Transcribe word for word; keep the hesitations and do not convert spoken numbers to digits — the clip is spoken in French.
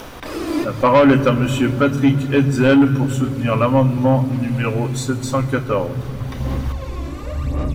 La parole est à Monsieur Patrick Hetzel, pour soutenir l'amendement numéro sept cent quatorze.